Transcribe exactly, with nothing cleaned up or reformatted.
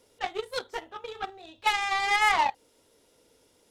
ในที่สุดฉันก็มีวันนี้แก